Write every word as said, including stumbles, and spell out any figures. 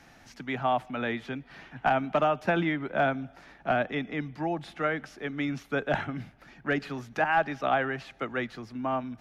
to be half Malaysian. Um, but I'll tell you, um, uh, in, in broad strokes, it means that um, Rachel's dad is Irish, but Rachel's mum